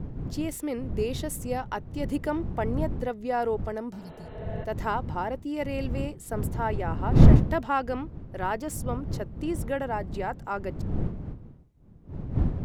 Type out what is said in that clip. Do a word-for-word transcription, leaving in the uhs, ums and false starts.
राज्येस्मिन् देशस्य अत्यधिकं पण्यद्रव्यारोपणं भवति, तथा भारतीयरेल्वे संस्थायाः षष्ठभागं राजस्वं छत्तीसगढ़ राज्यात् आगच्छति।